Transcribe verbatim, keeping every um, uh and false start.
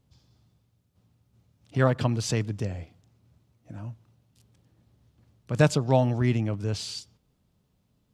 Here I come to save the day, you know. But that's a wrong reading of this